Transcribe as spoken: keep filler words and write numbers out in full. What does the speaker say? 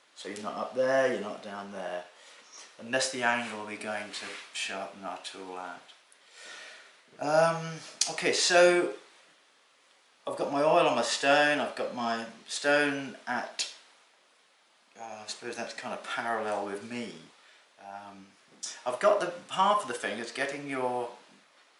So you're not up there, you're not down there. And that's the angle we're going to sharpen our tool at. Um, okay, so I've got my oil on my stone, I've got my stone at, uh, I suppose that's kind of parallel with me. Um, I've got the half of the fingers getting your